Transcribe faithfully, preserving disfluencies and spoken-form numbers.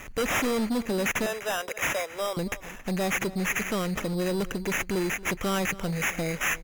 Bessie and Nicholas turned round at the same moment and there stood Mister Thornton with a look of displeased surprise upon his face.